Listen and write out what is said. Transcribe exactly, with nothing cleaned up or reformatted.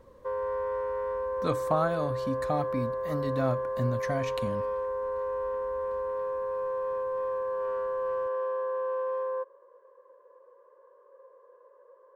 The file he copied ended up in the trash can.